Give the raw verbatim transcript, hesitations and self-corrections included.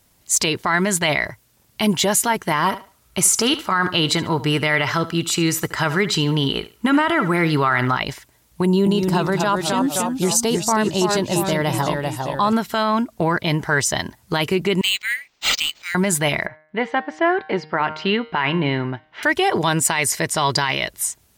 State Farm is there. And just like that, a State Farm agent will be there to help you choose the coverage you need, no matter where you are in life. When you need, you coverage, need coverage options, options, your State your Farm State agent Farm is there to help, there to help, on the phone or in person. Like a good neighbor, State Farm is there. This episode is brought to you by Noom. Forget one-size-fits-all diets.